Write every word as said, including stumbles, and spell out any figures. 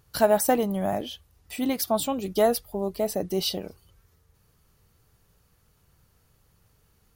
traversa les nuages, puis l'expansion du gaz provoqua sa déchirure.